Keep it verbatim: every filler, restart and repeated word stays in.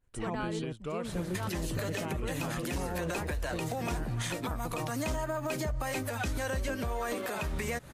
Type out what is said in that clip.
Television darkness woman mama kota nyara babo japaika nyara jono waika